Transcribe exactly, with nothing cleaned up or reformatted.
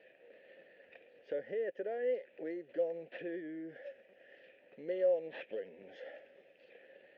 So here today we've gone to Meon Springs.